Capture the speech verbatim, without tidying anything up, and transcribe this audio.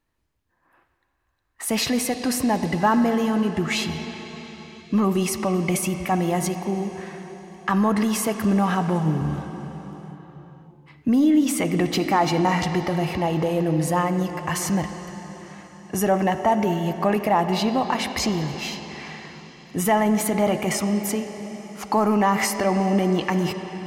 Sešly se tu snad dva miliony duší. Mluví spolu desítkami jazyků a modlí se k mnoha bohům. Mýlí se, kdo čeká, že na hřbitovech najde jenom zánik a smrt. Zrovna tady je kolikrát živo až příliš. Zeleň se dere ke slunci, v korunách stromů není ani